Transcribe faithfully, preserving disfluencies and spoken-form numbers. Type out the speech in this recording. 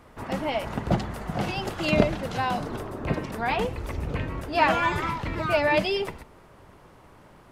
Okay. I think here is about right? Yeah. yeah. Okay, ready?